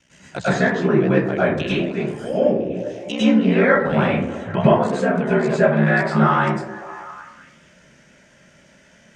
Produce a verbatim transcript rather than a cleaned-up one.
essentially with a gaping hole in the airplane, Boeing seven thirty-seven MAX nines